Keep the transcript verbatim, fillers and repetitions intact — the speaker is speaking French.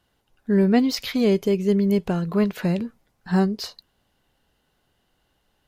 Le manuscrit a été examiné par Grenfell, Hunt,